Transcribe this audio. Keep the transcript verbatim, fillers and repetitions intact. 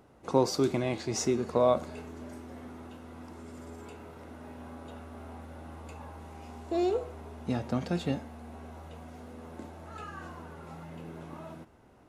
Close so we can actually see the clock. Hmm? Yeah, don't touch it.